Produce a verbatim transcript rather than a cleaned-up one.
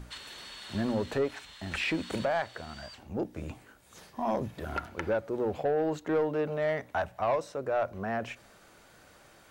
And then we'll take and shoot the back on it. We'll be all done. We've got the little holes drilled in there. I've also got matched